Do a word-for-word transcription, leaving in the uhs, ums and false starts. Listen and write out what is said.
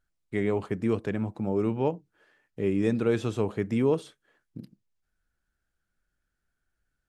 qué objetivos tenemos como grupo, eh, y dentro de esos objetivos